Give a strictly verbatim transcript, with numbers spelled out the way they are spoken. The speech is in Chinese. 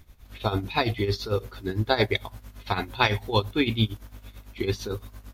反派角色可能代表反派或对立角色。